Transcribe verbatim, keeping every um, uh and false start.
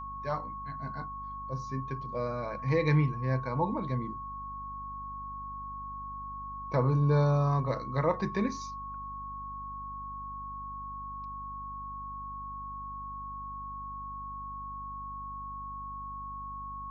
بتاع بس انت بتبقى هي جميله، هي كمجمل جميله. طب ال... ج- جربت التنس؟